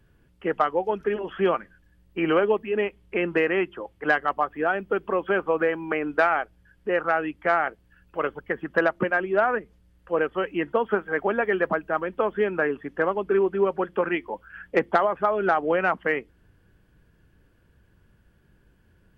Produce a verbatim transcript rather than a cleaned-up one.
que pagó contribuciones y luego tiene en derecho la capacidad dentro del proceso de enmendar, de erradicar, por eso es que existen las penalidades. Por eso, y entonces recuerda que el Departamento de Hacienda y el sistema contributivo de Puerto Rico está basado en la buena fe.